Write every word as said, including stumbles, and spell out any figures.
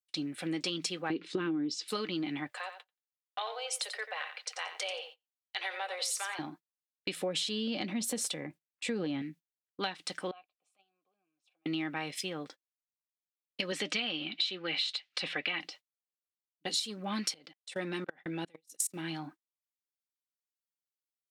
from the dainty white flowers floating in her cup, always took her back to that day and her mother's smile before she and her sister, Trulian, left to collect the same blooms from a nearby field. It was a day she wished to forget, but she wanted to remember her mother's smile.